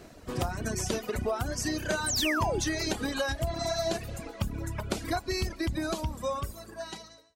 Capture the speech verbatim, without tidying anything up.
È sempre quasi irraggiungibile capirvi più.